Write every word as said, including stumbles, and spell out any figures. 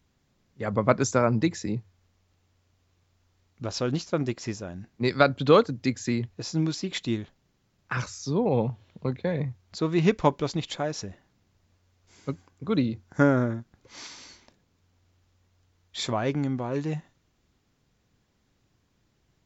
Ja, aber was ist daran Dixie? Was soll nicht dran Dixie sein? Nee, was bedeutet Dixie? Es ist ein Musikstil. Ach so, okay. So wie Hip-Hop, bloß nicht scheiße. Guti. Schweigen im Walde.